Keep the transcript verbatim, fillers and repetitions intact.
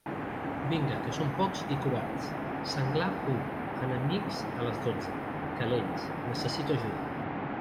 Vinga, que som pocs i covards. Senglar u, enemics a les dotze. Calents, necessito ajuda.